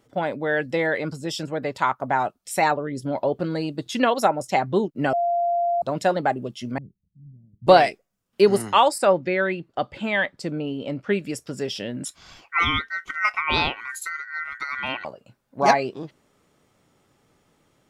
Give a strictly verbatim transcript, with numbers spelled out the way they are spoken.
point where they're in positions where they talk about salaries more openly, but you know, it was almost taboo. No, don't tell anybody what you make. But it was mm. also very apparent to me in previous positions. Right? Yep.